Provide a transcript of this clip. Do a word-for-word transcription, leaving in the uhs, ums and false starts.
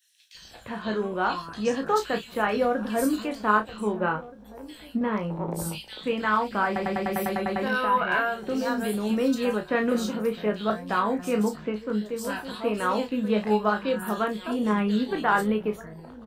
ठहरूंगा, यह तो सच्चाई और धर्म के साथ होगा। नाइन, सेनाओं का है। तुम इन दिनों में ये वचन उन भविष्यद्वक्ताओं के मुख से सुनते हो, सेनाओं के यहोवा के भवन की नाईव डालने के